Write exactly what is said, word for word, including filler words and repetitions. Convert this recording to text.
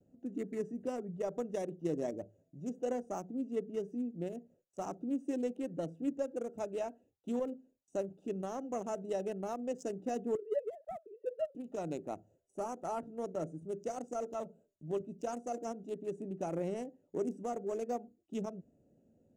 तो जेपीएससी का विज्ञापन जारी किया जाएगा। जिस तरह सातवीं जेपीएससी में सातवीं से लेके दसवीं तक रखा गया, केवल संख्या नाम बढ़ा दिया गया, नाम में संख्या जोड़ दिया गया सातवीं से दसवीं का आने का, सात आठ नौ दस, इसमें चार साल का बोल कि चार साल का हम जेपीएससी निकाल रहे हैं। और इस बार बोलेगा कि हम